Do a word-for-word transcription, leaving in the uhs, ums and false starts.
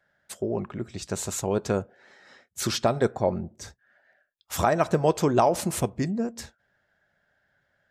froh und glücklich, dass das heute zustande kommt. Frei nach dem Motto Laufen verbindet.